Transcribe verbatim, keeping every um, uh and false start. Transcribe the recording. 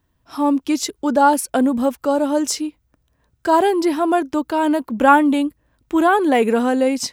हम किछु उदास अनुभव कऽ रहल छी कारण जे हमर दोकानक ब्रांडिंग पुरान लागि रहल अछि।